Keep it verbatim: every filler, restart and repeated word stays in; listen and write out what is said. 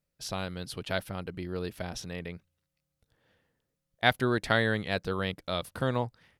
assignments, which I found to be really fascinating. After retiring at the rank of colonel,